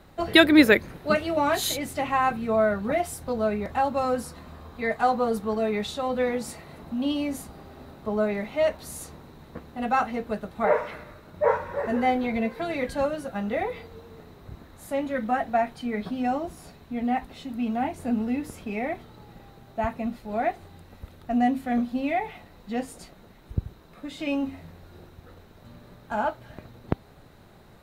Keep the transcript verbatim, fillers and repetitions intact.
Yoga music. What you want Shh. is to have your wrists below your elbows, your elbows below your shoulders, knees below your hips, and about hip width apart. And then you're going to curl your toes under, send your butt back to your heels. Your neck should be nice and loose here, back and forth. And then from here, just pushing up